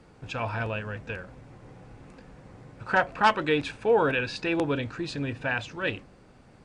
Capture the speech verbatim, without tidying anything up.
which I'll highlight right there. The crop propagates forward at a stable but increasingly fast rate.